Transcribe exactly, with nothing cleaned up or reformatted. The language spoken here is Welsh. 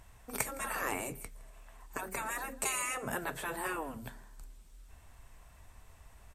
Cymraeg ar gyfer y gêm yn y prynhawn.